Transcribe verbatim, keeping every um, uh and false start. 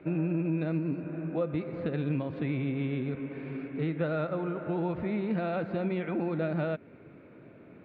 وبئس المصير إذا ألقوا فيها سمعوا لها